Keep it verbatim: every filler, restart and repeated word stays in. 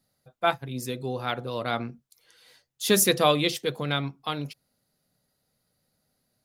بحری ز گوهر دارم. چه ستایش بکنم آن